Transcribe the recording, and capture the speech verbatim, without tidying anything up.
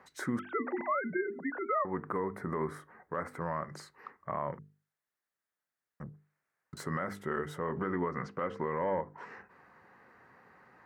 to would go to those restaurants um, semester, so it really wasn't special at all.